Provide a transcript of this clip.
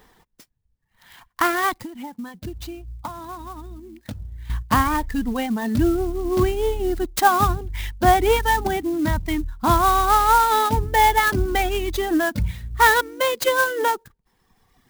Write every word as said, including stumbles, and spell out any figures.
I could have my Gucci on, I could wear my Louis Vuitton, but even with nothing on, bet I made you look, I made you look.